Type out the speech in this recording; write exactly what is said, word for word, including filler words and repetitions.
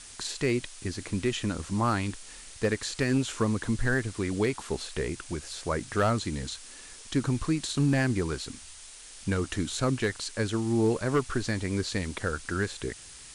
state is a condition of mind that extends from a comparatively wakeful state with slight drowsiness to complete somnambulism. No two subjects, as a rule, ever presenting the same characteristic.